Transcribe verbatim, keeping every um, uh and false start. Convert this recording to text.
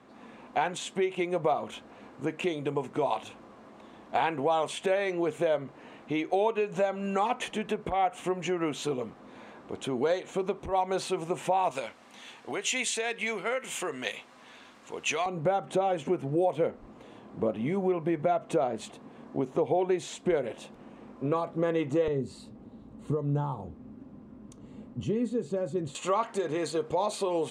and speaking about the kingdom of God. And while staying with them, he ordered them not to depart from Jerusalem, but to wait for the promise of the Father, which he said, "You heard from me. For John baptized with water, but you will be baptized with the Holy Spirit not many days from now." Jesus has instructed his apostles